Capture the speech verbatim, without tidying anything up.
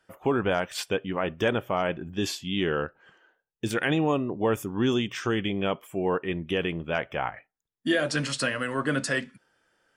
quarterbacks that you've identified this year, is there anyone worth really trading up for in getting that guy? Yeah, it's interesting. I mean, we're going to take